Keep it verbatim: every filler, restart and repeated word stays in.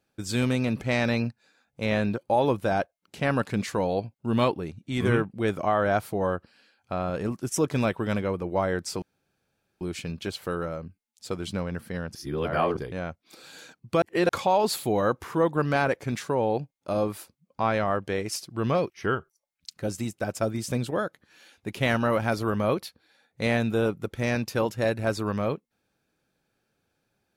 the zooming and panning and all of that camera control remotely, either mm-hmm. with R F or uh, it, it's looking like we're going to go with a wired solution just for um, so there's no interference. Yeah, but it calls for programmatic control of I R-based remote. Sure. Because these that's how these things work. The camera has a remote, and the, the pan tilt head has a remote.